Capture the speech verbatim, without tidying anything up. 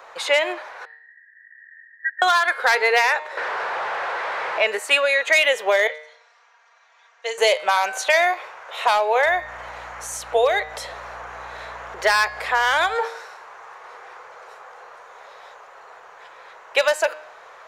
Fill out a credit app, and to see what your trade is worth, visit monster power sport dot com. Give us a